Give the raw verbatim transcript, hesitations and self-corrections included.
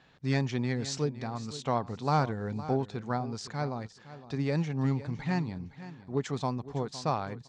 The engineer slid down the starboard ladder and bolted round the skylight to the engine room companion, which was on the port side,